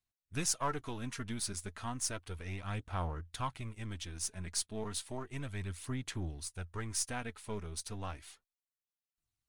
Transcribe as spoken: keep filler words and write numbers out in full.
This article introduces the concept of A I-powered talking images and explores four innovative free tools that bring static photos to life.